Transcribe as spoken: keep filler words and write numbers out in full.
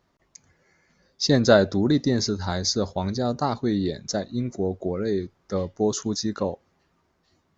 现在独立电视台是皇家大汇演在英国国内的播出机构。